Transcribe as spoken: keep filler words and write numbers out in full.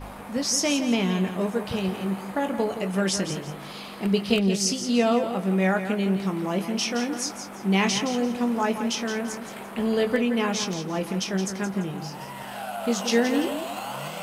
This same man overcame incredible adversity and became the C E O of American Income Life Insurance, National Income Life Insurance, and Liberty National Life Insurance Companies. His journey